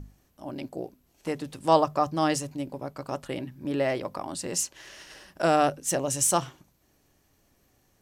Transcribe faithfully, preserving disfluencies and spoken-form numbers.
on niin kuin tietyt vallakkaat naiset, niin kuin vaikka Katrin Millet, joka on siis ö, sellaisessa